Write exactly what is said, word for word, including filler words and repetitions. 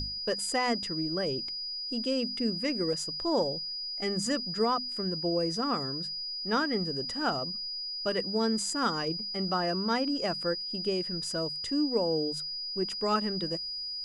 but sad to relate, he gave too vigorous a pull, and Zip dropped from the boy's arms, not into the tub, but at one side, and by a mighty effort he gave himself two rolls, which brought him to the